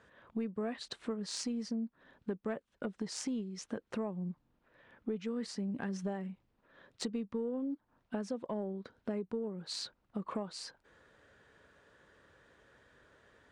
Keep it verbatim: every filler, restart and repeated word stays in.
We breast for a season the breadth of the seas that throng, rejoicing as they, to be borne as of old they bore us across